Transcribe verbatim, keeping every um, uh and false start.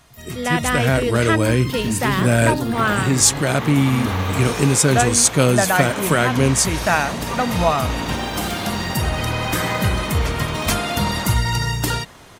là đài truyền thanh thị xã Đông Hòa. His scrappy, you know, inessential scuzz fa- fragments. Thị xã Đông Hòa.